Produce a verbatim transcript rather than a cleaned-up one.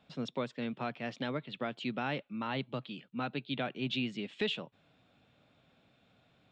on the Sports Gambling Podcast Network is brought to you by MyBookie. MyBookie dot a g is the official